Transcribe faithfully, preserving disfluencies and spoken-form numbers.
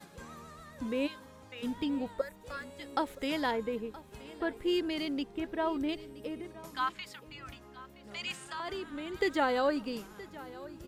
में पेंटिंग उप्पर पंज हफ्ते लाए दे हे, पर फ्ही मेरे निक्के भ्राऊ ने एह्दे काफी सुट्टी ओड़ी। मेरी सारी मेहनत जाया होई गेई।